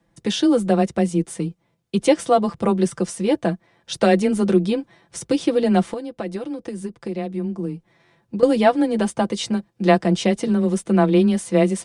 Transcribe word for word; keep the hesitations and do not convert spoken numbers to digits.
спешила сдавать позиций, и тех слабых проблесков света, что один за другим вспыхивали на фоне подернутой зыбкой рябью мглы, было явно недостаточно для окончательного восстановления связи с